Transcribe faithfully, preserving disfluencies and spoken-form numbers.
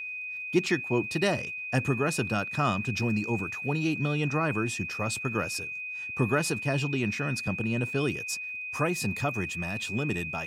Get your quote today at Progressive dot com to join the over twenty-eight million drivers who trust Progressive. Progressive Casualty Insurance Company and Affiliates. Price and coverage match limited by